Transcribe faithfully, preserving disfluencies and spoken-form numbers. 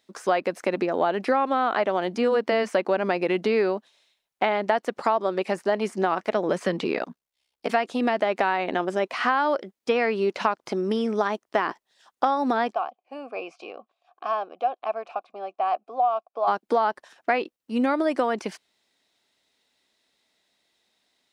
looks like it's going to be a lot of drama. I don't want to deal with this. Like, what am I going to do? And that's a problem because then he's not going to listen to you. If I came at that guy and I was like, how dare you talk to me like that? Oh my God, who raised you? Um, don't ever talk to me like that. Block, block, block, right? You normally go into